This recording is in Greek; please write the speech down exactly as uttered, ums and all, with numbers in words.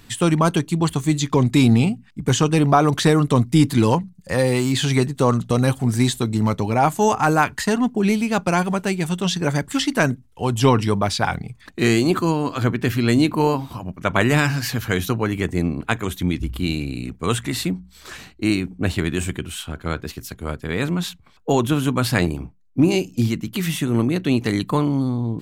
Στο ρημάτιο κύμπο στο Fiji Contini, οι περισσότεροι μάλλον ξέρουν τον τίτλο, ε, ίσως γιατί τον, τον έχουν δει στον κινηματογράφο, αλλά ξέρουμε πολύ λίγα πράγματα για αυτόν τον συγγραφέα. Ποιος ήταν ο Τζόρτζιο Μπασάνι? Ε, Νίκο, αγαπητέ φίλε Νίκο, από τα παλιά, σε ευχαριστώ πολύ για την άκρως τιμητική πρόσκληση. Ε, να χαιρετήσω και τους ακροατές και τις ακροατερίες μας. Ο Τζόρτζιο Μπασάνι, μια ηγετική φυσιογνωμία των Ιταλικών